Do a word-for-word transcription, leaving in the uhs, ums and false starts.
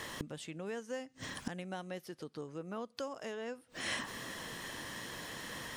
בשינוי הזה אני מאמצת אותו, ומאותו ערב